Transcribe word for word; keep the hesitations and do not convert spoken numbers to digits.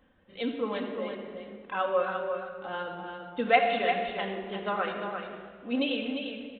influencing our um, direction and design. We need